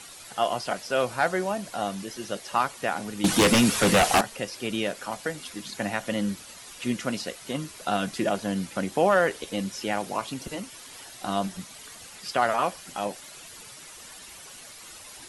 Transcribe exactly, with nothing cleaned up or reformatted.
I'll, I'll start. So, hi everyone. Um, this is a talk that I'm going to be giving for the Arc Cascadia conference, which is going to happen in June twenty-second, uh, two thousand twenty-four in Seattle, Washington. Um, to start off, I'll